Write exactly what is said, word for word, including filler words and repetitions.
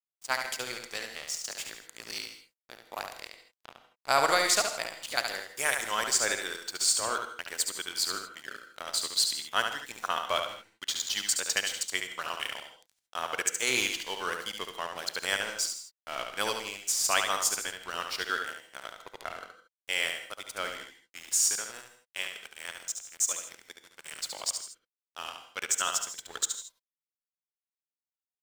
It's not going to kill you with bitterness. It's actually really a quiet thing. Uh, what about yourself, man? What you got there? Yeah, you know, I decided to, to start, I guess, with a dessert beer, uh, so to speak. I'm drinking Hot Button, which is Duke's Attention Fading Brown Ale. Uh, but it's aged over a heap of caramelized bananas, uh, vanilla beans, Saigon cinnamon, brown sugar, and uh, cocoa powder. And let me tell you, the cinnamon and the bananas, it's like the, the bananas Boston. Uh, but it's not sticking towards